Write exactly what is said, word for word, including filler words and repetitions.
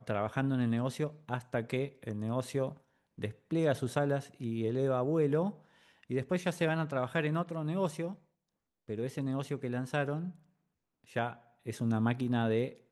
trabajando en el negocio hasta que el negocio despliega sus alas y eleva vuelo, y después ya se van a trabajar en otro negocio, pero ese negocio que lanzaron ya es una máquina de